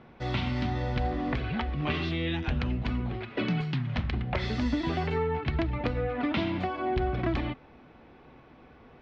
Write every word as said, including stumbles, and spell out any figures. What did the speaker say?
mai shela a nan gurgu.